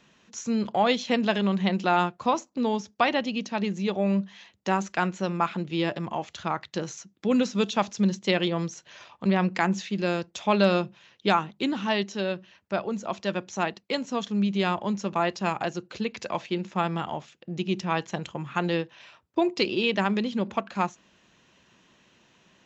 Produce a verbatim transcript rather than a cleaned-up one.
Nutzen euch Händlerinnen und Händler kostenlos bei der Digitalisierung. Das Ganze machen wir im Auftrag des Bundeswirtschaftsministeriums und wir haben ganz viele tolle, ja, Inhalte bei uns auf der Website, in Social Media und so weiter. Also klickt auf jeden Fall mal auf digitalzentrumhandel punkt de. Da haben wir nicht nur Podcasts,